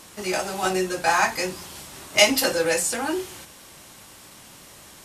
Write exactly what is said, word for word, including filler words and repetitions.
the other one in the back and enter the restaurant.